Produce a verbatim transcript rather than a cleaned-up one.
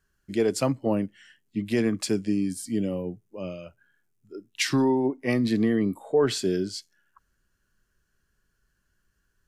Yet at some point, you get into these, you know, uh, true engineering courses.